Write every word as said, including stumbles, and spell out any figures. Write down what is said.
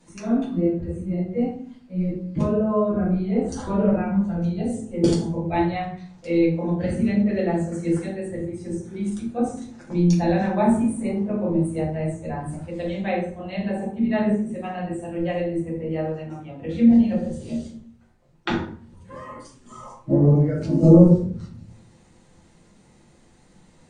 del presidente eh, Polo Ramírez, Polo Ramos Ramírez, que nos acompaña eh, como presidente de la Asociación de Servicios Turísticos Mintalanahuasi, Centro Comercial La Esperanza, que también va a exponer las actividades que se van a desarrollar en este periodo de noviembre. Bienvenido, presidente. Buenos días a todos.